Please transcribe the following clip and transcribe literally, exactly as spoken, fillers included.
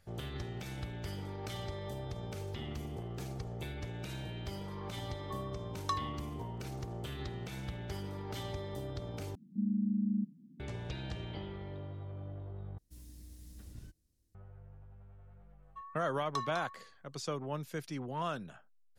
All right, Rob, we're back. Episode one fifty-one.